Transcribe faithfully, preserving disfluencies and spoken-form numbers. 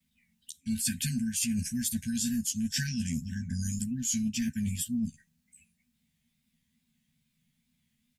In September, she enforced the president's neutrality order during the Russo-Japanese War.